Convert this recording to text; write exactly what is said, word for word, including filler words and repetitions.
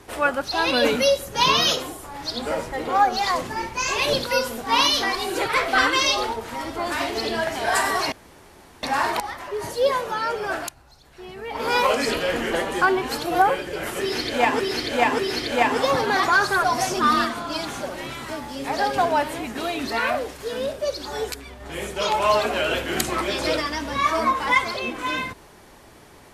For the family. Free space! Oh yeah! Free space! You see a llama? On its tail? Yeah, yeah, yeah. I don't know what he's doing there. Don't fall in there, that goose.